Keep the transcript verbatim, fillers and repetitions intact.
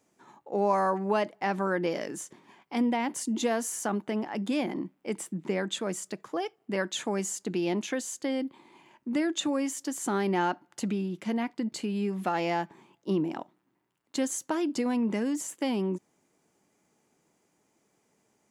or whatever it is. And that's just something, again, it's their choice to click, their choice to be interested, their choice to sign up to be connected to you via email. Just by doing those things,